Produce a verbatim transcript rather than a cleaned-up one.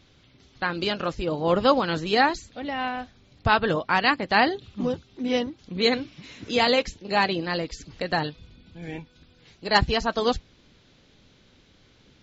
También Rocío Gordo, buenos días. Hola. Pablo Ara, ¿qué tal? Muy bien. Bien. Y Alex Garín. Alex, ¿qué tal? Muy bien. Gracias a todos